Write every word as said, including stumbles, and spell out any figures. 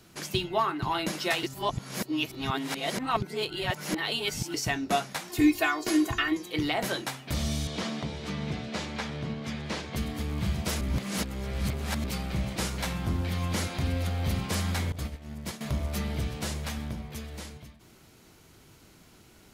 sixty-one, I'm Jay it's December two thousand eleven.